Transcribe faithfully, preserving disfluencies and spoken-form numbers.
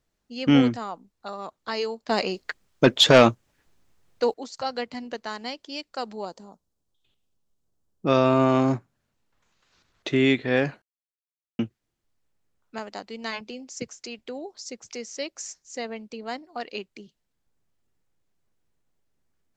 ये वो हम्म। था, अ, आयोग था एक। अच्छा। तो उसका गठन बताना है कि ये कब हुआ था। अ, ठीक है। मैं बताती हूँ, nineteen sixty two, sixty six, seventy one और एटी।